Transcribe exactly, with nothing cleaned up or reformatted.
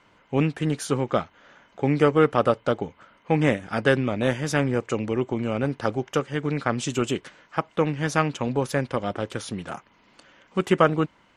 온 피닉스호가 공격을 받았다고 홍해 아덴만의 해상위협 정보를 공유하는 다국적 해군 감시 조직 합동해상정보센터가 밝혔습니다. 후티 반군